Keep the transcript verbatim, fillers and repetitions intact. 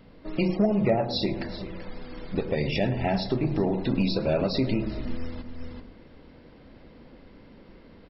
If one gets sick, the patient has to be brought to Isabela City.